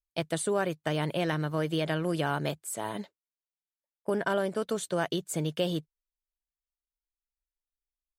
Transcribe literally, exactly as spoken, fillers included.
että suorittajan elämä voi viedä lujaa metsään. Kun aloin tutustua itseni kehittämään,